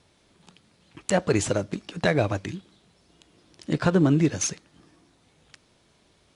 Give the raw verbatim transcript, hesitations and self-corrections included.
त्या परिसरातील किंवा त्या गावातील एखादं मंदिर असेल,